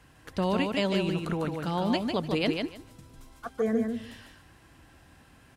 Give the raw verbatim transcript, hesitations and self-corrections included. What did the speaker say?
Viktorija Elīna Kroņkalni, labdien! Labdien!